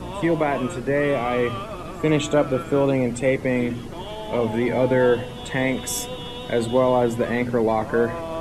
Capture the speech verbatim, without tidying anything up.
Heel batten. Today I finished up the fielding and taping of the other tanks as well as the anchor locker.